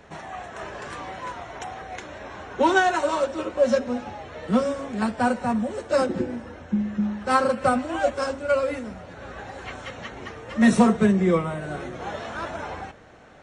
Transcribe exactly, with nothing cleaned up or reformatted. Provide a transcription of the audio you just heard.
Una de las dos, tú no puedes ser... No, la tartamuda a esta altura. Tartamuda a esta altura de la vida. Me sorprendió, la verdad.